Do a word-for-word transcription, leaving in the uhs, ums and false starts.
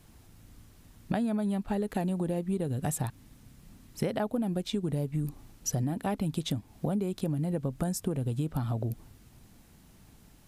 Manya-manyan faluka ne guda biyu daga ƙasa, sai ɗakunan bacci guda biyu, sannan ƙaton kicin wanda yake manne da babban sto daga gefen hagu.